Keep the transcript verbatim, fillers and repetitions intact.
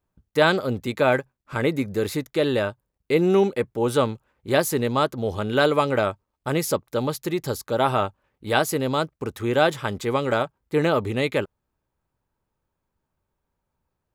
त्यान अंतिकाड हांणी दिग्दर्शीत केल्ल्या एन्नूम एप्पोझम ह्या सिनेमांत मोहनलाल वांगडा आनी सप्तमस्री थस्कराहा ह्या सिनेमांत पृथ्वीराज हांचे वांगडा तिणें अभिनय केलो.